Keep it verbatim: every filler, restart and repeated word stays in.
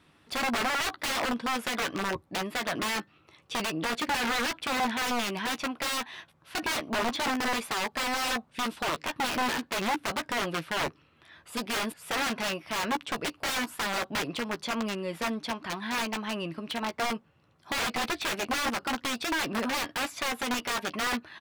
Trong bốn mươi mốt ca ung thư giai đoạn một đến giai đoạn ba, chỉ định đo chức năng hô hấp cho hơn hai nghìn hai trăm ca, phát hiện bốn trăm năm mươi sáu ca lao, viêm phổi tắc nghẽn mãn tính và bất thường về phổi. Dự kiến sẽ hoàn thành khám chụp X-quang sàng lọc bệnh cho một trăm nghìn người dân trong tháng hai năm hai nghìn không trăm hai mươi tư. Hội Thầy thuốc trẻ Việt Nam và công ty trách nhiệm hữu hạn AstraZeneca Việt Nam